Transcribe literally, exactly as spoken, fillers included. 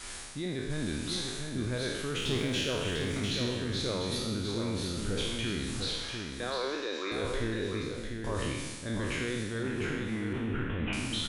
The Independents, who had at first taken shelter and concealed themselves under the wings of the Presbyterians, now evidently appeared at the party and betrayed very tribute and pretensions.